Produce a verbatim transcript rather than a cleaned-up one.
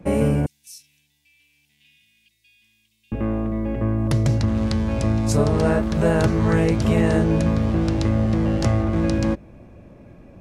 So let them rake in.